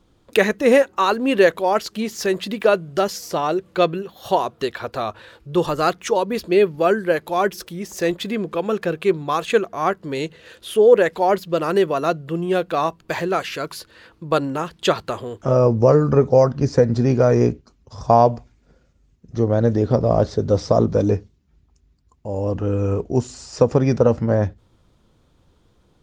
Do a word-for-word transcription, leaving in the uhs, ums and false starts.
कहते हैं आलमी रिकॉर्ड्स की सेंचुरी का दस साल कबल ख्वाब देखा था। दो हज़ार चौबीस में वर्ल्ड रिकॉर्ड्स की सेंचुरी मुकम्मल करके मार्शल आर्ट में सौ रिकॉर्ड्स बनाने वाला दुनिया का पहला शख्स बनना चाहता हूं। वर्ल्ड रिकॉर्ड की सेंचुरी का एक ख्वाब जो मैंने देखा था आज से दस साल पहले, और उस सफ़र की तरफ मैं